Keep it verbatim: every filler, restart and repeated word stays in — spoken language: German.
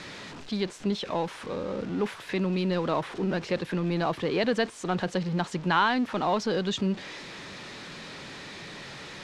die jetzt nicht auf äh, Luftphänomene oder auf unerklärte Phänomene auf der Erde setzt, sondern tatsächlich nach Signalen von Außerirdischen